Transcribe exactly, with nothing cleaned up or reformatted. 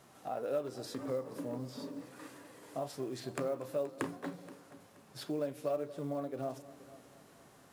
Uh, that was a superb performance. Absolutely superb. I felt the scoreline flattered tomorrow morning at half